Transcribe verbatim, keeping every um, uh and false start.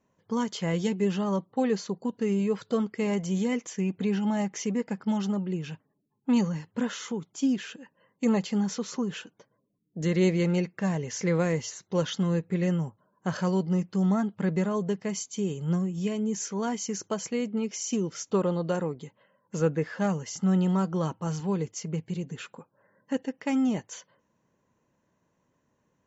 Плача, я бежала по лесу, кутая ее в тонкое одеяльце и прижимая к себе как можно ближе. «Милая, прошу, тише, иначе нас услышат». Деревья мелькали, сливаясь в сплошную пелену, а холодный туман пробирал до костей, но я неслась из последних сил в сторону дороги. Задыхалась, но не могла позволить себе передышку. Это конец.